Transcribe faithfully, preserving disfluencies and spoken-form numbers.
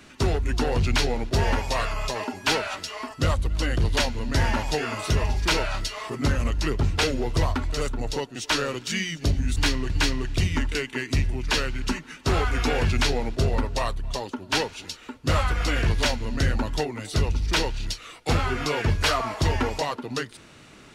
Throw up your guards, you know I'm a boy about to cause corruption. Master plan, cause I'm the man, my code is self-destruction. Banana clip, over a clock, that's my fucking strategy. Won't be still a killer key, and K K equals tragedy. Throw up your guards, you know I'm a boy about to cause corruption. Master plan, cause I'm the man, my code ain't self-destruction. Open up a album cover, about to make